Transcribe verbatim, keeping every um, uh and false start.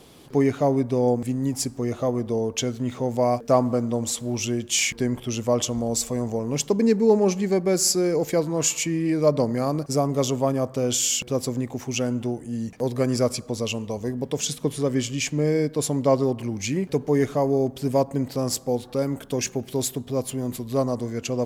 Pojechały do Winnicy, pojechały do Czernichowa, tam będą służyć tym, którzy walczą o swoją wolność. To by nie było możliwe bez ofiarności radomian, zaangażowania też pracowników urzędu i organizacji pozarządowych, bo to wszystko, co zawieźliśmy, to są dary od ludzi. To pojechało prywatnym transportem, ktoś po prostu pracując od rana do wieczora